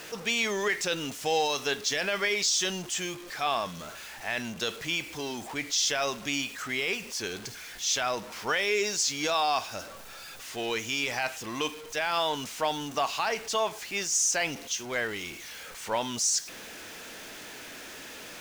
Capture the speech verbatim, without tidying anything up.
be written for the generation to come, and the people which shall be created shall praise Yah, for he hath looked down from the height of his sanctuary, from